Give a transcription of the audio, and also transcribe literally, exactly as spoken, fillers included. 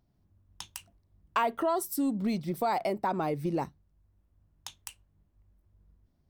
I cross two bridge before I enter my villa.